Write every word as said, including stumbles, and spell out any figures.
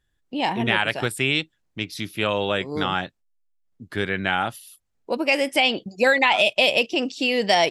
yeah, one hundred percent. Inadequacy makes you feel like Ooh. not good enough. Well, because it's saying you're not, it, it can cue the